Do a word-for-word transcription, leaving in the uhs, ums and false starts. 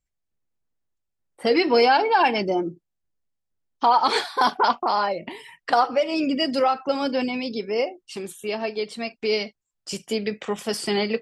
Tabii bayağı ilerledim. Ha, hayır. Kahverengide duraklama dönemi gibi. Şimdi siyaha geçmek bir ciddi bir profesyonellik